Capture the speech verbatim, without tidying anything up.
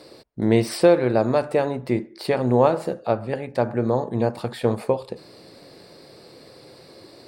Mais seule la maternité thiernoise a véritablement une attraction forte.